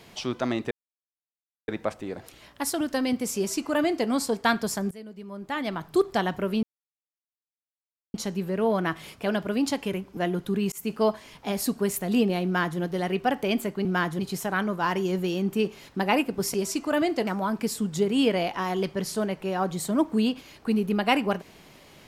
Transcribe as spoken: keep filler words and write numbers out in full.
assolutamente ripartire. Assolutamente sì, e sicuramente non soltanto San Zeno di Montagna, ma tutta la provincia di Verona, che è una provincia che a livello turistico è su questa linea, immagino, della ripartenza, e quindi immagino ci saranno vari eventi magari che possiamo, sicuramente andiamo anche suggerire alle persone che oggi sono qui, quindi di magari guardare